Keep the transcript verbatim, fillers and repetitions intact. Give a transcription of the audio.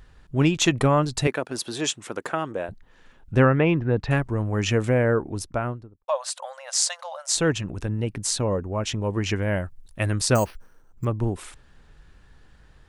When each had gone to take up his position for the combat, there remained in the taproom where Javert was bound to the post only a single insurgent with a naked sword watching over Javert, and himself, Mabeuf.